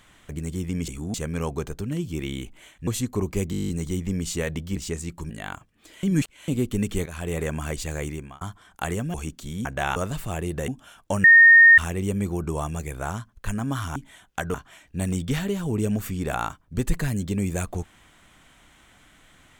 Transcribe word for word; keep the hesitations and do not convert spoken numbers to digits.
nginyagia ithimi cia mĩrongo ĩtatũ na igĩrĩ no cikũrũke nginyagia ithimi cia digiri cia cikumya. Gĩkĩ nĩ kĩega harĩ arĩa mahaicaga irĩma, arĩa mohiki, nda thabarĩ ndaihu, ona harĩria mĩgũnda wa magetha kana maha andũ, na ningĩ harĩ ahũri a mũbira mbĩtĩka nyingĩ no ithako